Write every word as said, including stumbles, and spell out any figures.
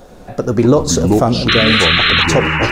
But there'll be lots of fun and games up at the top